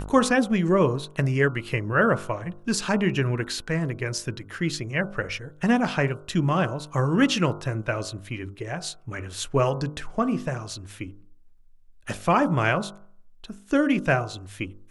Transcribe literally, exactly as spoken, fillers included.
Of course, as we rose and the air became rarefied, this hydrogen would expand against the decreasing air pressure, and at a height of two miles, our original ten thousand feet of gas might have swelled to twenty thousand feet. At five miles, to thirty thousand feet.